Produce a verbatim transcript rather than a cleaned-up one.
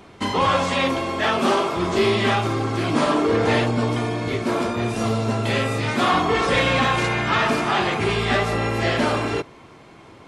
Hoje é um novo dia, de um novo tempo que começou. Nesses novos dias, as alegrias serão de